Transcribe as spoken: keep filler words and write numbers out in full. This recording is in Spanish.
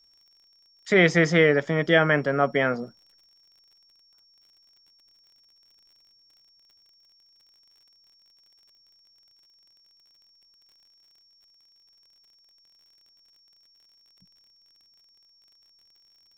Sí, sí, sí, definitivamente, no pienso.